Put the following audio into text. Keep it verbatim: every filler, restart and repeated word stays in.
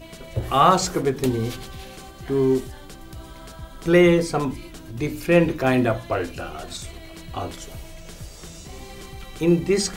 ask Bethany to play some different kind of paltas also. In this